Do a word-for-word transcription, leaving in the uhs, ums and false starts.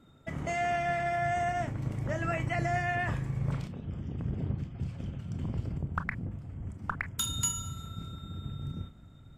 चल भाई चल।